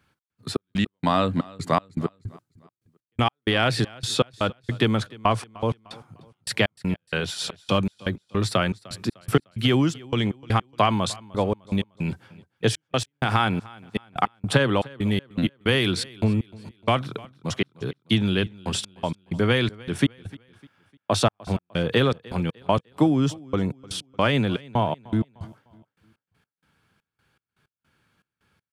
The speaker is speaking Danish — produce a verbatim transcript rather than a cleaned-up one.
så lige meget, meget stramt. Nej, vi er så er det ikke det, man skal bare få skatten, sådan ikke Holstein. Det giver udstråling, vi har frem og går rundt i den. Jeg synes også, at jeg har en, en acceptabel ordning i, i bevægelse. Hun godt måske give den lidt om i bevægelse, det er fint. Og så hun, øh, ellers hun jo også god udstråling, rene lemmer og øver.